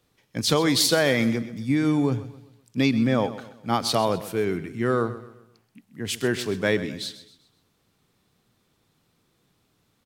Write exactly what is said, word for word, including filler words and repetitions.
And so he's saying, you need milk, not solid food. You're, you're spiritually babies.